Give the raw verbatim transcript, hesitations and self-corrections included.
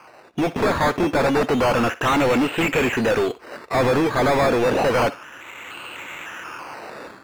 ಮುಖ್ಯ ಹಾಕಿ ತರಬೇತುದಾರನ ಸ್ಥಾನವನ್ನು ಸ್ವೀಕರಿಸಿದರು. ಅವರು ಹಲವಾರು ವರ್ಷಗಳ